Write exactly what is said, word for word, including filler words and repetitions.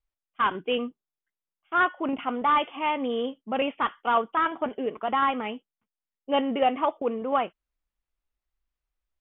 ถามจริงถ้าคุณทำได้แค่นี้บริษัทเราจ้างคนอื่นก็ได้ไหมเงินเดือนเท่าคุณด้วย